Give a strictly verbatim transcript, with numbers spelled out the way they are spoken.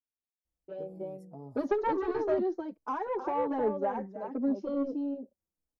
But sometimes I just, I just like I don't follow that exact makeup routine